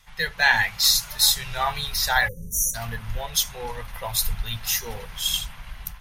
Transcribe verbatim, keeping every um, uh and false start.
their bags, the tsunami sirens sounded once more across the bleak shores.